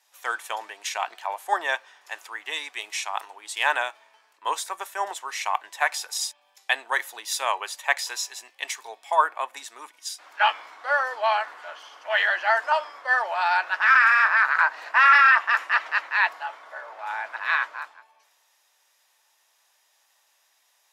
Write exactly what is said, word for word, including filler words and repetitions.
third film being shot in California, and three D being shot in Louisiana, most of the films were shot in Texas. And rightfully so, as Texas is an integral part of these movies. Number one, the Sawyers are number one. Number one.